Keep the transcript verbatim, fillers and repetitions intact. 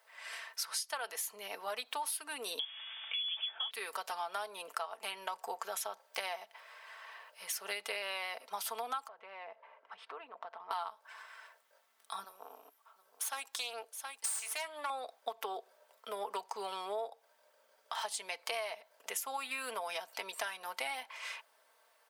そしたらですね、割とすぐにという方が何人か連絡をくださって、それで、まあ、その中で一人の方があの最近自然の音の録音を始めて、でそういうのをやってみたいので